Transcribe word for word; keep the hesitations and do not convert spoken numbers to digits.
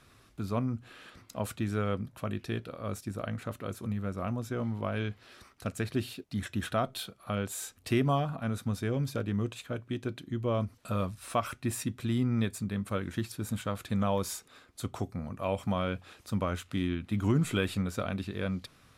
besonnen auf diese Qualität, als diese Eigenschaft als Universalmuseum, weil tatsächlich die, die Stadt als Thema eines Museums ja die Möglichkeit bietet, über äh, Fachdisziplinen, jetzt in dem Fall Geschichtswissenschaft, hinaus zu gucken und auch mal zum Beispiel die Grünflächen, das ist ja eigentlich eher ein